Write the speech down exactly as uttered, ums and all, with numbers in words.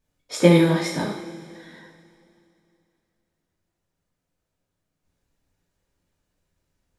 してみました。